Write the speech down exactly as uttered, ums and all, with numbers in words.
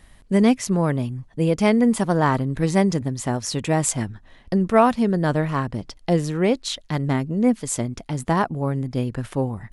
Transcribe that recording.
The next morning, the attendants of Aladdin presented themselves to dress him, and brought him another habit, as rich and magnificent as that worn the day before.